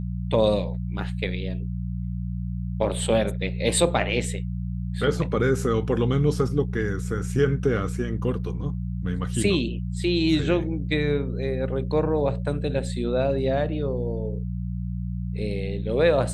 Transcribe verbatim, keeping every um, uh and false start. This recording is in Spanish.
todo más que bien, por suerte. Eso parece. Eso parece, o por lo menos es lo que se siente así en corto, ¿no? Me imagino. Sí, sí, Sí. yo que eh, recorro bastante la ciudad diario, eh, lo veo así.